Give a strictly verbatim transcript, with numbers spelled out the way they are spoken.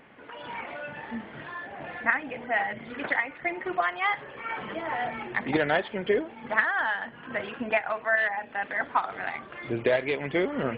Now you get to, did you get your ice cream coupon yet? Yeah. You get an ice cream too? Yeah, that you can get over at the bear paw over there. Does Dad get one too? Or?